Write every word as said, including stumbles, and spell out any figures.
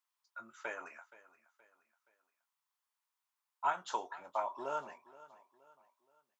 and failure. I'm talking about learning.